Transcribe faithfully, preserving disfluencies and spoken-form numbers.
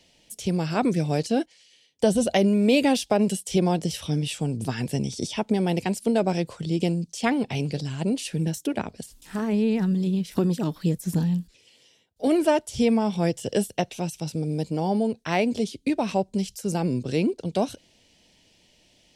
Das Thema haben wir heute. Das ist ein mega spannendes Thema und ich freue mich schon wahnsinnig. Ich habe mir meine ganz wunderbare Kollegin Tiang eingeladen. Schön, dass du da bist. Hi Amelie, ich freue mich auch, hier zu sein. Unser Thema heute ist etwas, was man mit Normung eigentlich überhaupt nicht zusammenbringt. Und doch